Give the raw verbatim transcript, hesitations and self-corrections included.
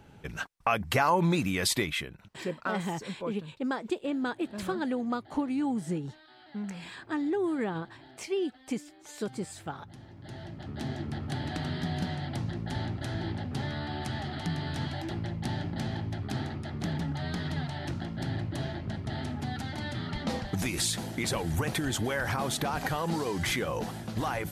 A Gow Media station. Imma imma it-tfal huma kurjużi. Allura trid tissotisfa. This is a Renters Warehouse dot com roadshow, live